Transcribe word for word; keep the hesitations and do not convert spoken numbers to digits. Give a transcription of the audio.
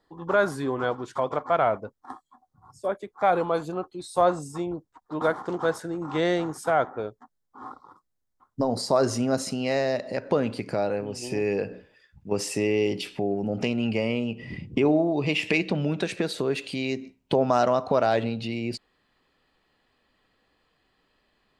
do Brasil, né? Buscar outra parada. Só que, cara, imagina tu ir sozinho, lugar que tu não conhece ninguém, saca? Não, sozinho assim é, é punk, cara. Uhum. Você, você, tipo, não tem ninguém. Eu respeito muito as pessoas que tomaram a coragem de